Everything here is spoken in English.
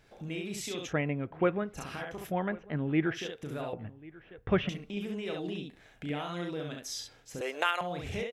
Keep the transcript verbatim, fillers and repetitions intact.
Navy SEAL training equivalent to high performance and leadership development, pushing even the elite beyond their limits so they not only hit